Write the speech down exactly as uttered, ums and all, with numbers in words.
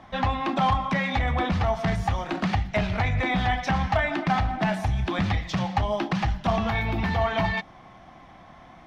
El mundo que llegó el profesor, el rey de la champeta, nacido en el Chocó. Todo el mundo lo